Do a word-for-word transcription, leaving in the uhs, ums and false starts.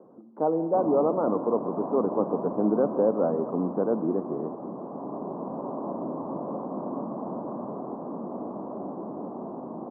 Il calendario alla mano, però, professore, qua tocca scendere a terra e cominciare a dire che...